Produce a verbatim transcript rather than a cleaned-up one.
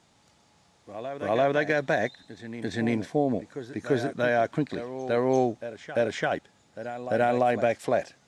Well, they, well, go, they back, go back, it's an informal, it's an informal because, because they, are, they are crinkly. They're all, They're all out, of out of shape. They don't lay, they don't back, lay back flat.